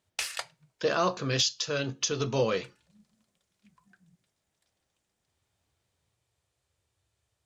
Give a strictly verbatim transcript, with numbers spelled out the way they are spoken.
The alchemist turned to the boy.